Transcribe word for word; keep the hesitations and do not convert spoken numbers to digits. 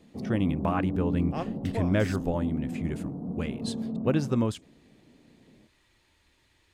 training in bodybuilding, you can measure volume in a few different ways. What is the most